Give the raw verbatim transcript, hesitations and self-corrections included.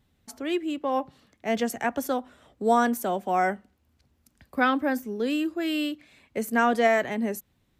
three people, and just episode one so far. Crown Prince Li Hui is now dead, and his